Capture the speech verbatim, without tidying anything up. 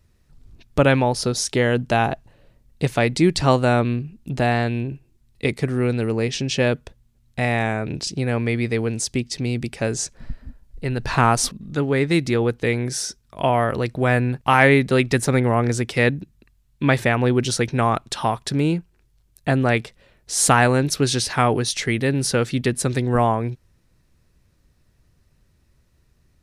But I'm also scared that if I do tell them, then it could ruin the relationship, and, you know, maybe they wouldn't speak to me, because in the past, the way they deal with things are, like, when I, like, did something wrong as a kid, my family would just, like, not talk to me, and, like, silence was just how it was treated. And so if you did something wrong,